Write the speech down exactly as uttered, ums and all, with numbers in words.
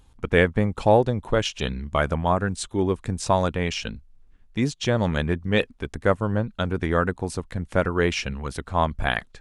but they have been called in question by the modern school of consolidation. These gentlemen admit that the government under the Articles of Confederation was a compact.